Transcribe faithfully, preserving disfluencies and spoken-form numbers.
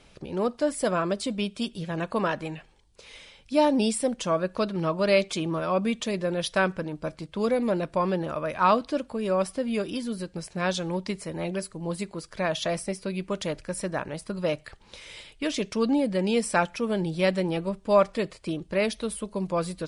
minuta sa vama će biti Ivana Komadina. Ja nisam čovek od mnogo reči i moj običaj da na štampanim partiturama napomene ovaj autor koji je ostavio izuzetno snažan uticaj na englesku muziku s kraja šesnaestog i početka sedamnaestog veka. Još je čudnije da nije sačuvan ni jedan njegov portret, tim pre što su kompozitor